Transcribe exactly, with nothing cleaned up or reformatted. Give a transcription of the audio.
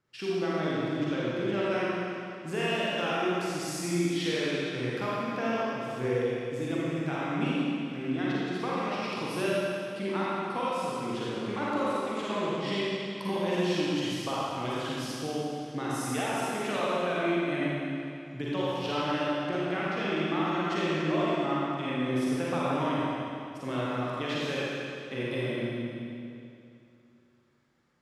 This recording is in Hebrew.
שוב גם ההיבטים של ההיבטים שלכם. זה רעיון בסיסי של קרפנטר, וזה גם לטעמי, העניין של תסבר, משהו שחוזר כמעט כל הסרטים שלנו. כמעט כל הסרטים שלנו מרגישים כמו איזשהו תסבר, כמו איזשהו סיפור מעשייה. הסרטים של הרבה פעמים הם בתוך ז'אנר, גם כשהם אימה, גם כשהם לא אימה, הם סרטי פרנויה. זאת אומרת, יש איזה